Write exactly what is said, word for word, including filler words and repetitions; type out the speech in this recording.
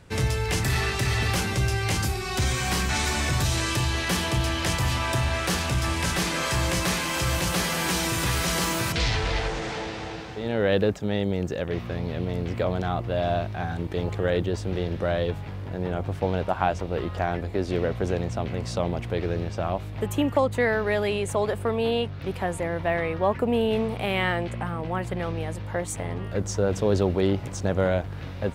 Being a Raider to me means everything. It means going out there and being courageous and being brave and, you know, performing at the highest level that you can because you're representing something so much bigger than yourself. The team culture really sold it for me because they were very welcoming and uh, wanted to know me as a person. It's, uh, it's always a we. It's never a,